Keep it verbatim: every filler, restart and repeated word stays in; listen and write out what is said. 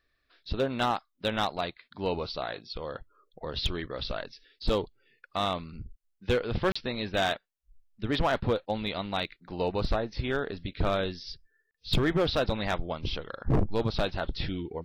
So they're not they're not like globosides or or cerebrosides. So um, the first thing is that the reason why I put only unlike globosides here is because cerebrosides only have one sugar. Globosides have two or